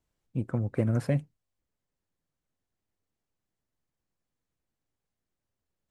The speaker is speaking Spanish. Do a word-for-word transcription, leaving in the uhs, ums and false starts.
Y como que no sé.